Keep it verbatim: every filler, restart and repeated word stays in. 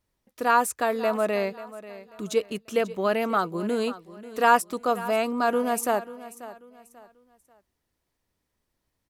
त्रास काडले मरे, तुजें इतलें बरें मागूनय त्रास तुका वेंग मारून आसात.